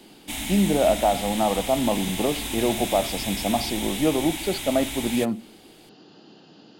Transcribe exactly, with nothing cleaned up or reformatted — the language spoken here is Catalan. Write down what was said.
Tindre a casa un arbre tan melindrós era ocupar-se sense massa il·lusió de luxes que mai podríem